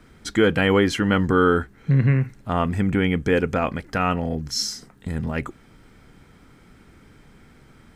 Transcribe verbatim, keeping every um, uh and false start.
It's good. I always remember mm-hmm. um, him doing a bit about McDonald's and like